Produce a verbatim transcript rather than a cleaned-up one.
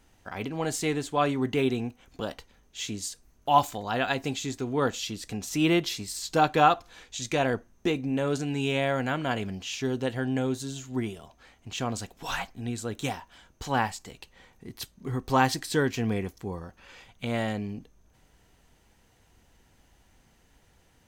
I didn't want to say this while you were dating, but she's awful. I, I think she's the worst. She's conceited. She's stuck up. She's got her big nose in the air, and I'm not even sure that her nose is real. And Sean is like, what? And he's like, yeah, plastic. It's her plastic surgeon made it for her. And